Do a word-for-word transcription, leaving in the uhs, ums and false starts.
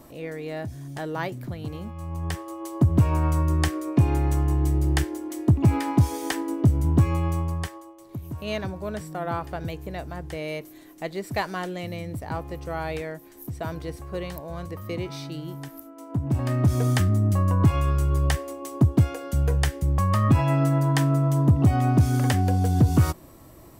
area, a light cleaning. And I'm going to start off by making up my bed. I just got my linens out the dryer, so I'm just putting on the fitted sheet.